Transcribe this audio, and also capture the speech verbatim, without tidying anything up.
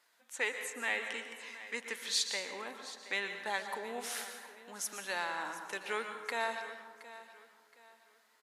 die Sitzneigung wieder verstellen, weil bergauf muss man äh, den Rücken